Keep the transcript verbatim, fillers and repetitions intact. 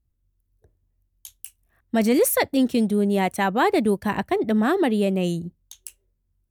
Majalisar Ɗinkin Duniya ta ba da doka a kan ɗumamar yanayi.